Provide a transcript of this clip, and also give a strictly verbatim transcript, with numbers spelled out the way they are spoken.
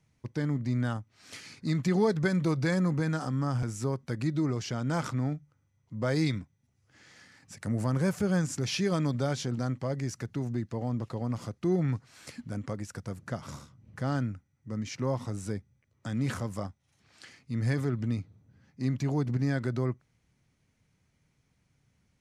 אותנו דינה. אם תראו את בן דודנו בן האמה הזאת, תגידו לו שאנחנו באים. זה כמובן רפרנס לשיר הנודע של דן פרגיס, כתוב בעיפרון בקרון החתום. דן פרגיס כתב כך: כאן, במשלוח הזה, אני חווה, עם הבל בני. אם תראו את בני הגדול